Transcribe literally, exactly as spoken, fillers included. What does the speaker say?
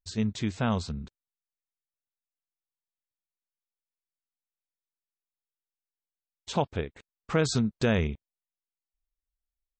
in two thousand. Topic: Present day.